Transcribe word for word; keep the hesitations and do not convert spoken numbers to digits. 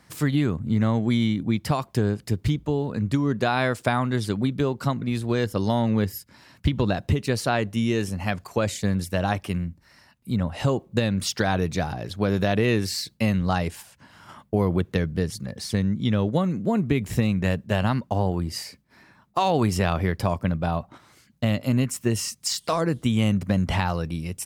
for you. You know, we we talk to, to people and do or die founders that we build companies with, along with people that pitch us ideas and have questions that I can, you know, help them strategize, whether that is in life or with their business. And, you know, one one big thing that that I'm always, always out here talking about, and, and it's this start at the end mentality. It's